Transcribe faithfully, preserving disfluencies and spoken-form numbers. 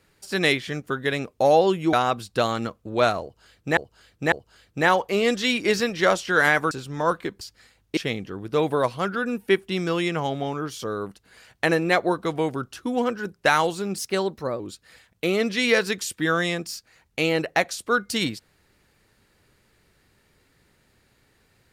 destination for getting all your jobs done well. Now, now, now, Angie isn't just your average market changer. With over one hundred fifty million homeowners served and a network of over two hundred thousand skilled pros, Angie has experience and expertise